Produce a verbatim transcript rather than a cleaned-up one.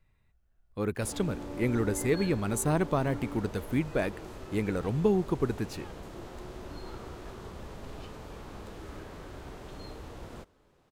ஒரு கஸ்டமர் எங்களோட சேவைய மனசார பாராட்டி குடுத்த ஃபீட்பேக் எங்கள ரொம்ப ஊக்கப்படுத்துச்சு.